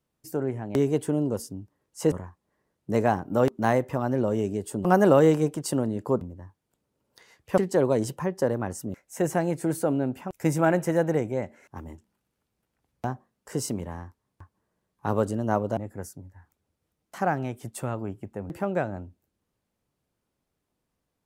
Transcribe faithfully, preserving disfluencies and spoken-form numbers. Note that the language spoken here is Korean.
그리스도를 향해 너희에게 주는 것은 세상이라. 내가 너희, 나의 평안을 너희에게 준 평안을 너희에게 끼치노니 곧입니다. 칠 절과 이십팔 절의 말씀입니다. 세상이 줄 수 없는 평 근심하는 제자들에게 아멘. 크심이라. 아버지는 나보다 그렇습니다. 사랑에 기초하고 있기 때문에 평강은